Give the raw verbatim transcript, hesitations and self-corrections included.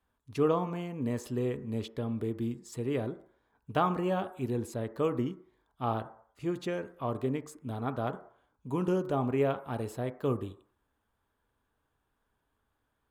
ᱡᱚᱲᱟᱣ ᱢᱮ Nestle Nestum baby cereal ᱫᱟᱢ ᱨᱮᱭᱟᱜ ᱤᱨᱟᱹᱞ ᱥᱟᱭ ᱠᱟᱹᱣᱰᱤ ᱟᱨ ᱯᱷᱤᱣᱪᱟᱨ ᱚᱨᱜᱮᱱᱤᱠᱥ ᱫᱟᱱᱟᱫᱟᱨ ᱜᱩᱰᱟᱹ ᱫᱟᱢ ᱨᱮᱭᱟᱜ ᱟᱨᱮᱥᱟᱭ ᱠᱟᱹᱣᱰᱤ ᱾